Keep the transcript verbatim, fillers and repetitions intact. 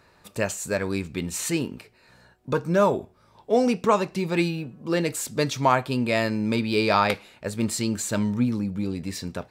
tests that we've been seeing. But no, only productivity, Linux benchmarking, and maybe A I has been seeing some really, really decent up.